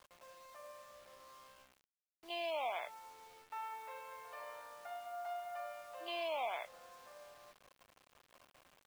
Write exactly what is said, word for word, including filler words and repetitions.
虐虐